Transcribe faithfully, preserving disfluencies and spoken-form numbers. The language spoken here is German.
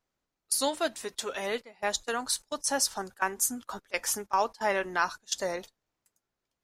So wird virtuell der Herstellungsprozess von ganzen, komplexen Bauteilen nachgestellt.